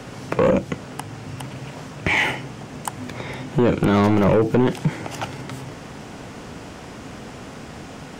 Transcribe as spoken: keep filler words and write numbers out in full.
Yep, now I'm going to open it.